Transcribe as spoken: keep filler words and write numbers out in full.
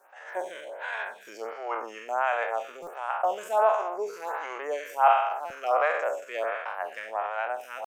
สีชมพูดีมากเลยครับลูกค้าตอนนี้ทราบว่าคุณลูกค้าหิวหรือยังครับเราได้จัดเตรียมอาหารกลางวันแล้วนะครับ